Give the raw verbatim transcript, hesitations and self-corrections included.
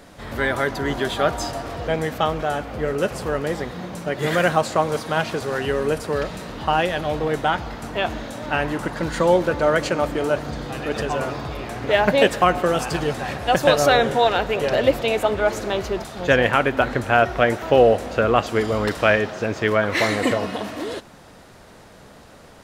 Very hard to read your shots. Then we found that your lifts were amazing. Like yeah. no matter how strong the smashes were, your lifts were high and all the way back. Yeah. And you could control the direction of your lift, which is a, yeah, I think it's hard for us to do. That's what's so important. I think yeah. that lifting is underestimated. Jenny, how did that compare playing four to last week when we played Zheng Siwei and Huang Yaqing?